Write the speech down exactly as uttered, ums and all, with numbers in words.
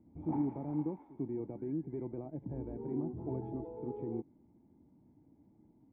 Studio Barrandov, studio dubbing vyrobila F T V Prima, společnost s ručením